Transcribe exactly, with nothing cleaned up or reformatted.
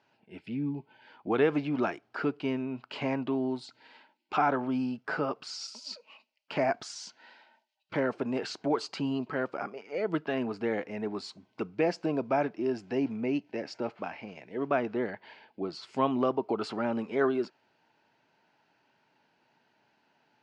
If you, whatever you like, cooking, candles, pottery, cups, caps, paraphernalia, sports team, paraphernalia, I mean, everything was there. And it was, the best thing about it is they make that stuff by hand. Everybody there was from Lubbock or the surrounding areas.